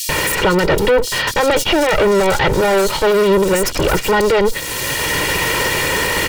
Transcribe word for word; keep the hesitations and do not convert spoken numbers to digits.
Selamat Duduk, a lecturer in law at Royal Holy University of London.